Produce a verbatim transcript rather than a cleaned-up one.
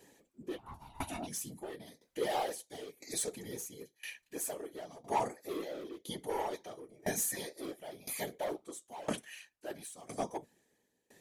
de X cinco N T A Spec, eso quiere decir desarrollado por eh, el equipo estadounidense eh, Inherent Autosport, Dani Sordo,